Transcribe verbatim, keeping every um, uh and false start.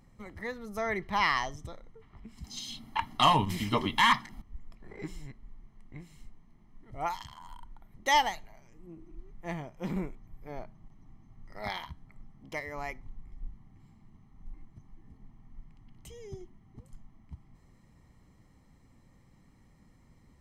But Christmas already passed. Oh, you got me. Ah! Damn it! Got your leg. T